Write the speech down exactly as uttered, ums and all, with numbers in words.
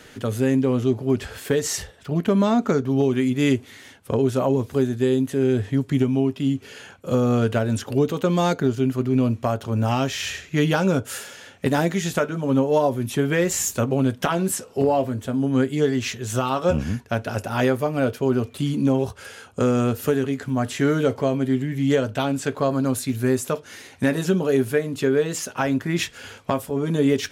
Da sind da so gut fest drunter machen. Du hast die Idee von unserem Präsident äh, Jupiter Moti, äh, da ins Große machen. Da sind wir noch ein Patronage hier gegangen. Und eigentlich ist das immer eine Abend gewesen, das war eine Tanzabend, da muss man ehrlich sagen. Mhm. Das hat angefangen, das war der Zeit noch äh, Frédéric Mathieu, da kamen die Leute, die hier tanzen, kamen aus Silvester. Und das ist immer ein Event gewesen, eigentlich, was wir jetzt